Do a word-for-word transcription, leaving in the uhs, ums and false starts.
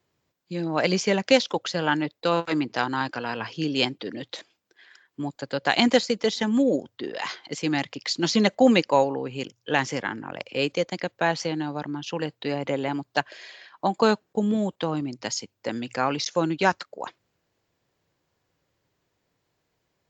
Joo, eli siellä keskuksella nyt toiminta on aika lailla hiljentynyt. Mutta tota, entäs sitten se muu työ? Esimerkiksi, no sinne kummikouluihin Länsirannalle ei tietenkään pääse, ne on varmaan suljettuja edelleen, mutta onko joku muu toiminta sitten, mikä olisi voinut jatkua?